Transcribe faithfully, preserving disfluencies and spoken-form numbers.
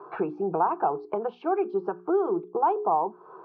increasing blackouts and the shortages of food, light bulbs,